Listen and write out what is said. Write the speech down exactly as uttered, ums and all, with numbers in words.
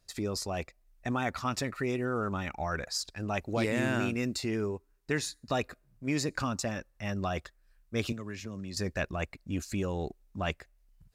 feels like, am I a content creator or am I an artist? And like what yeah. you lean into, there's like music content and like making original music that like you feel like